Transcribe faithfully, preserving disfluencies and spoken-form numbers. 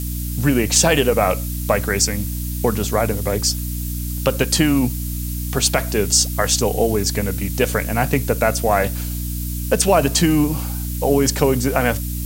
really excited about bike racing or just riding their bikes. But the two perspectives are still always going to be different. And I think that that's why, that's why the two always coexist. I mean,